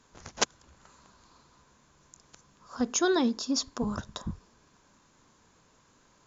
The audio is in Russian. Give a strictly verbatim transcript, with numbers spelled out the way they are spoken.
хочу найти спорт